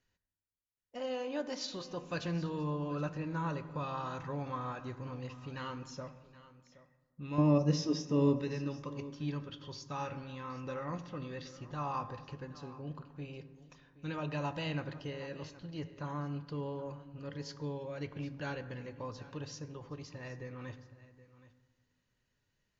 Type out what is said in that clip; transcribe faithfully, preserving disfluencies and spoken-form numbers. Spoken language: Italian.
Eh, io adesso sto facendo la triennale qua a Roma di economia e finanza, ma adesso sto vedendo un pochettino per spostarmi a andare a un'altra università perché penso che comunque qui non ne valga la pena perché lo studio è tanto, non riesco ad equilibrare bene le cose, pur essendo fuori sede non è